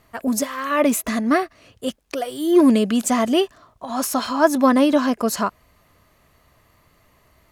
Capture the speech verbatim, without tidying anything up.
उजाड स्थानमा एक्लै हुने विचारले असहज बनाइरहेको छ।